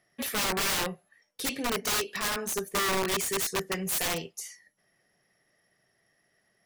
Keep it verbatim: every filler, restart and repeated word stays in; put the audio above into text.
for a while, keeping the date palms of their oasis within sight.